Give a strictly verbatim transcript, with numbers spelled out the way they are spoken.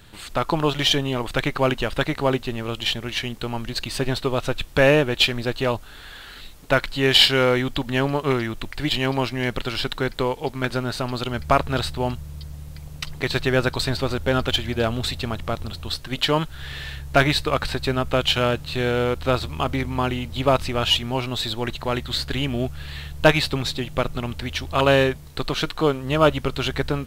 v takom rozlíšení, alebo v takej kvalite a v takej kvalite, nie v rozlišení, rozlišení to mám vždycky sedemstodvadsať pé, väčšie mi zatiaľ taktiež YouTube, neumo- YouTube Twitch neumožňuje, pretože všetko je to obmedzené samozrejme partnerstvom. Keď chcete viac ako sedemstodvadsať pé natáčať videa, musíte mať partnerstvo s Twitchom. Takisto ak chcete natáčať, teda aby mali diváci vaši možnosť si zvoliť kvalitu streamu, takisto musíte byť partnerom Twitchu, ale toto všetko nevadí, pretože keď ten